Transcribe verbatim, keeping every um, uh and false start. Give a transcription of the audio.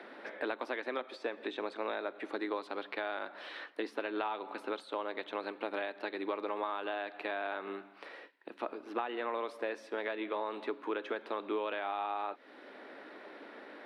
È la cosa che sembra più semplice, ma secondo me è la più faticosa, perché devi stare là con queste persone che hanno sempre fretta, che ti guardano male, che, che fa, sbagliano loro stessi magari i conti, oppure ci mettono due ore a